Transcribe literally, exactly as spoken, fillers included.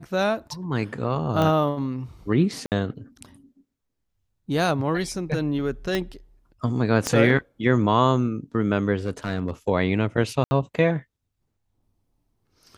that. Oh my god. Um, recent. Yeah, more recent than you would think. Oh my god. So, so your your mom remembers a time before universal healthcare?